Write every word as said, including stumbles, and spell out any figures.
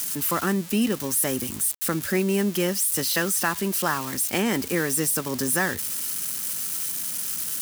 for unbeatable savings, from premium gifts to show-stopping flowers and irresistible dessert.